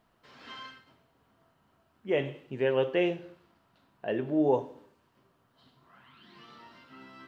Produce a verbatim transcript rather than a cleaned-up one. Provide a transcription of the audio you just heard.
Vieni, mi fermo a te, al búho.